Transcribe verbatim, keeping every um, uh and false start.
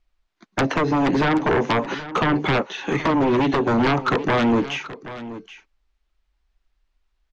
It is an example of a compact, human-readable markup language.